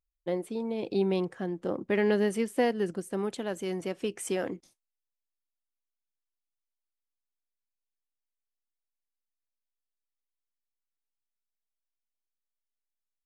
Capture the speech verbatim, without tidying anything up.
en cine y me encantó. Pero no sé si a ustedes les gusta mucho la ciencia ficción.